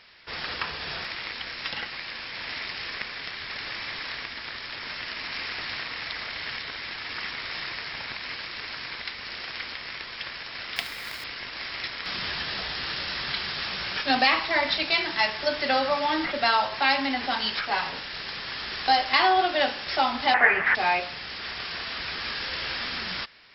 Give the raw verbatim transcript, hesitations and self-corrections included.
Now back to our chicken, I've flipped it over once, about five minutes on each side. But add a little bit of salt and pepper each side.